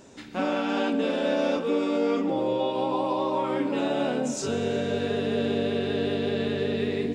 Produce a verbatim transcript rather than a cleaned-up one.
and ever mourn and say,